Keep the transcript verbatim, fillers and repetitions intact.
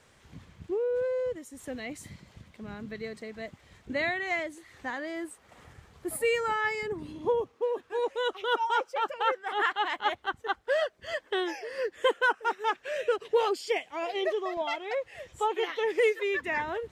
Woo, this is so nice. Come on, videotape it. There it is. That is the sea lion. I thought I tripped over that. Whoa, shit. Uh, into the water. Fucking thirty feet down.